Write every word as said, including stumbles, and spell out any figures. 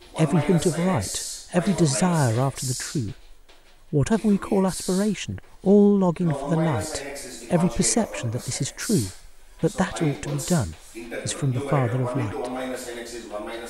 every hint of right, every desire after the true, whatever we call aspiration, all longing for the light, every perception that this is true, that that ought to be done, is from the Father of light.